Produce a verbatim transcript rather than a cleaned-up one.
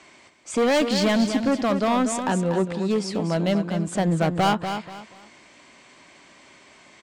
C'est vrai que j'ai un petit peu tendance à me replier sur moi-même quand ça ne va pas.